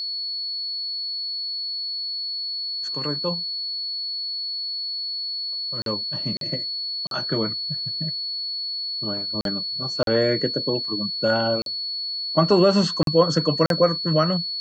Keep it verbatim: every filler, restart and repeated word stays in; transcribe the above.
¿Es correcto? Pero, ah, qué bueno. Bueno, bueno, vamos a ver qué te puedo preguntar. ¿Cuántos huesos se compone el cuerpo humano?